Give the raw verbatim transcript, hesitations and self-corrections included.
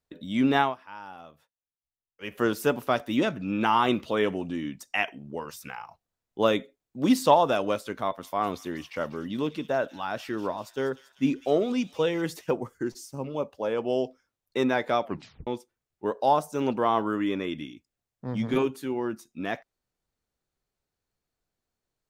You now have, I mean, for the simple fact that you have nine playable dudes at worst now. Like, we saw that Western Conference Finals series, Trevor. You look at that last year roster, the only players that were somewhat playable in that conference finals were Austin, LeBron, Rudy, and A D. Mm-hmm. You go towards next